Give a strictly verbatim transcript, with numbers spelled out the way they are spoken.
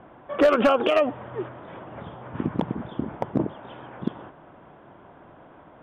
Get him, John, get him!